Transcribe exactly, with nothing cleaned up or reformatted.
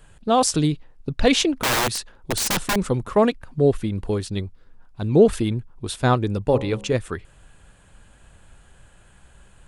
Lastly, the patient Graves was suffering from chronic morphine poisoning, and morphine was found in the body of Jeffrey.